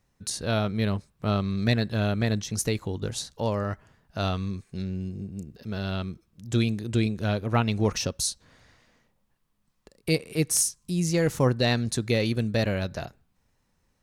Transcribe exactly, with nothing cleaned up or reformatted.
um, you know, um, manage, uh, managing stakeholders or um, um, doing doing uh, running workshops. It, it's easier for them to get even better at that.